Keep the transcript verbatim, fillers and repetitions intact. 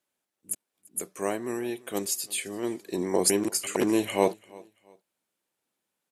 The primary constituent in most extremely hot